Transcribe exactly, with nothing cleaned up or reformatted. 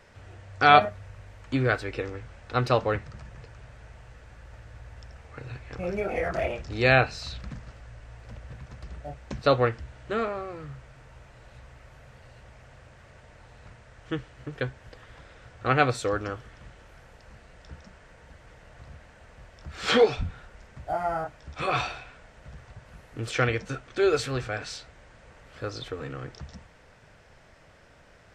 Uh, you got to be kidding me. I'm teleporting. Where the heck am I? Can you hear me? Yes. Yeah. Teleporting. No. Okay. I don't have a sword now. uh. I'm just trying to get th through this really fast because it's really annoying.